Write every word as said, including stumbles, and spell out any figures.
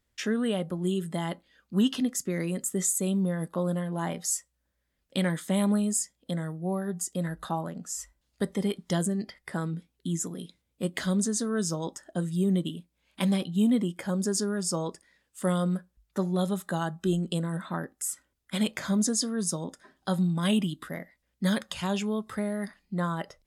Truly, I believe that we can experience this same miracle in our lives, in our families, in our wards, in our callings, but that it doesn't come easily. It comes as a result of unity, and that unity comes as a result from the love of God being in our hearts. And it comes as a result of mighty prayer, not casual prayer, not